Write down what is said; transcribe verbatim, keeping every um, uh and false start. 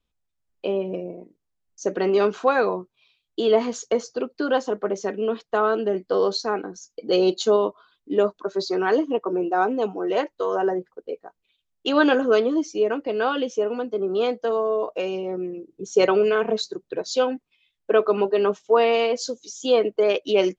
eh, se prendió en fuego y las estructuras al parecer no estaban del todo sanas. De hecho, los profesionales recomendaban demoler toda la discoteca. Y bueno, los dueños decidieron que no, le hicieron mantenimiento, eh, hicieron una reestructuración, pero como que no fue suficiente y el